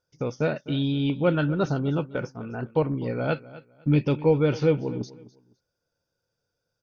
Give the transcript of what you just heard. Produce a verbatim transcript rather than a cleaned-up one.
chistosa. Y bueno, al menos a mí en lo personal, por mi edad, me tocó ver su evolución